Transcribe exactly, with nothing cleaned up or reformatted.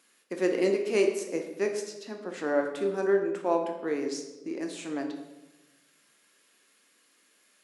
If it indicates a fixed temperature of two hundred twelve degrees, the instrument